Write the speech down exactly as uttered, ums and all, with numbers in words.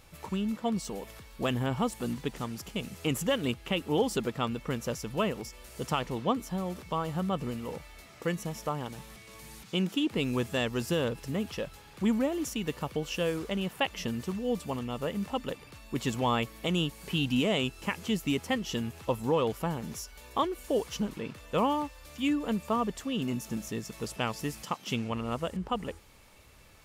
Queen Consort when her husband becomes king. Incidentally, Kate will also become the Princess of Wales, the title once held by her mother-in-law, Princess Diana. In keeping with their reserved nature, we rarely see the couple show any affection towards one another in public, which is why any P D A catches the attention of royal fans. Unfortunately, there are few and far between instances of the spouses touching one another in public.